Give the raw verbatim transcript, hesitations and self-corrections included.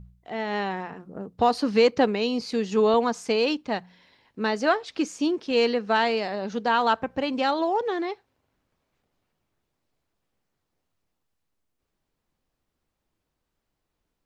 É, posso ver também se o João aceita, mas eu acho que sim, que ele vai ajudar lá para prender a lona, né?